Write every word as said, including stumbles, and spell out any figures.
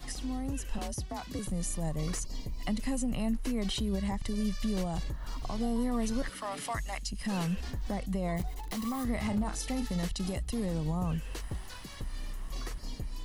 Next morning's post brought business letters, and Cousin Anne feared she would have to leave Beulah, although there was work for a fortnight to come, right there, and Margaret had not strength enough to get through it alone.